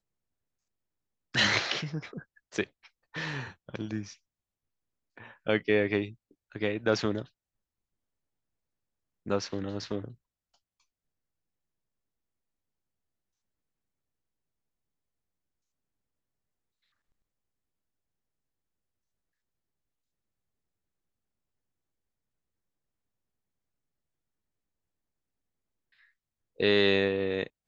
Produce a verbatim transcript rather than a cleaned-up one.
Sí, maldición. Ok, ok, ok, dos uno, dos uno, dos uno. Eh,